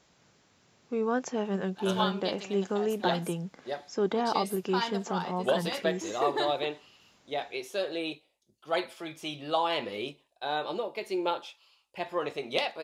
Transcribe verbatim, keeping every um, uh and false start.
We want to have an agreement that is legally binding, yep. so there are obligations kind of right, on all What's countries. Expected? I'll dive in. Yeah, it's certainly grapefruity, limey. Um, I'm not getting much pepper or anything yet, but